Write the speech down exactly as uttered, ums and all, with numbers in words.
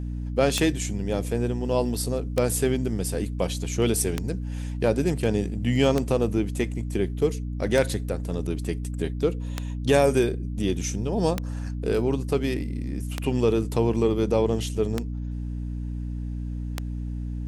Ben şey düşündüm, yani Fener'in bunu almasına ben sevindim mesela ilk başta. Şöyle sevindim. Ya dedim ki hani dünyanın tanıdığı bir teknik direktör, gerçekten tanıdığı bir teknik direktör geldi diye düşündüm ama e, burada tabii tutumları, tavırları ve davranışlarının